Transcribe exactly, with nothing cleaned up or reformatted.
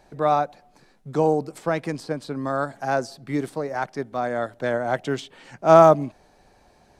They brought gold, frankincense, and myrrh, as beautifully acted by our, by our actors. Um,